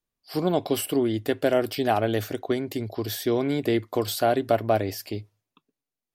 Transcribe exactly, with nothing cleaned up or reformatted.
Furono costruite per arginare le frequenti incursioni dei corsari barbareschi.